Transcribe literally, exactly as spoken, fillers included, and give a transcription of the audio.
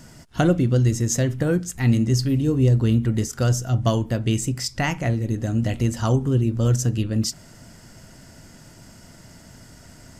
Hello people, this is SelfTurds, and in this video we are going to discuss about a basic stack algorithm, that is how to reverse a given stack.